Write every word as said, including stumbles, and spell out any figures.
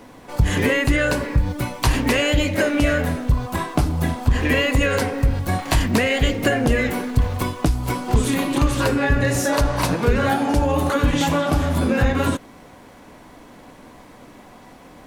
Les vieux méritent mieux. Les vieux méritent mieux. Poursuivent tous le même dessin, un peu d'amour au creux du chemin, le même